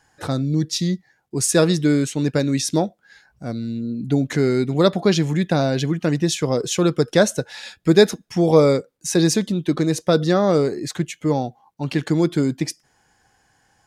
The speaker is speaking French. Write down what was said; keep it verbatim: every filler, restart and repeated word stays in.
être un outil au service de son épanouissement. Euh, donc, euh, donc voilà pourquoi j'ai voulu, t'a, j'ai voulu t'inviter sur, sur le podcast. Peut-être pour euh, celles et ceux qui ne te connaissent pas bien, euh, est-ce que tu peux en, en quelques mots te, t'expliquer